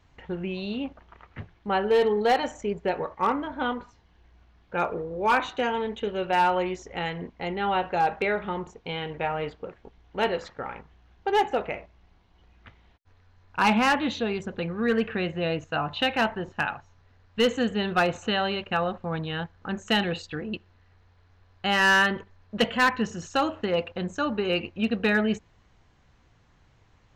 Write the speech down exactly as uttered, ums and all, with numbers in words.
plie. My little lettuce seeds that were on the humps got washed down into the valleys, and, and now I've got bare humps and valleys with lettuce growing. But that's okay. I had to show you something really crazy I saw. Check out this house. This is in Visalia, California, on Center Street. And the cactus is so thick and so big, you could barely see